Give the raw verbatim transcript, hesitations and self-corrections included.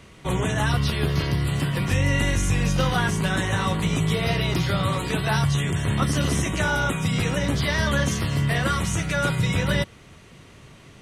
Without you, and this is the last night I'll be getting drunk about you. I'm so sick of feeling jealous, and I'm sick of feeling